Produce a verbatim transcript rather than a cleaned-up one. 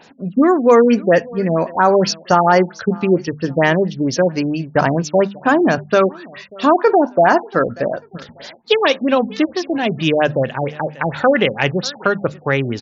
You're worried that, you know, our size could be a disadvantage vis-a-vis giants like China. So talk about that for a bit. Yeah, you know, this is an idea that I, I, I heard it. I just heard the phrase